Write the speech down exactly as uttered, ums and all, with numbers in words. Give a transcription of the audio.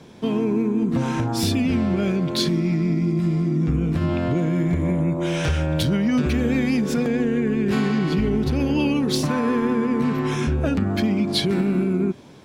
See my tears, where do you gaze at your doorstep and picture